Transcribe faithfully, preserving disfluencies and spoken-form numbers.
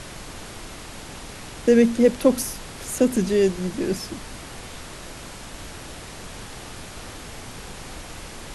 Demek ki hep tok satıcıya gidiyorsun.